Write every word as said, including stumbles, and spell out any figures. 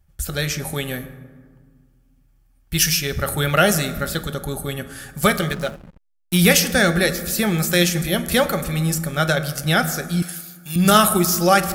страдающие хуйней, пишущие про хуемрази и про всякую такую хуйню. В этом беда. И я считаю, блядь, всем настоящим фем, фемкам, феминисткам надо объединяться и нахуй слать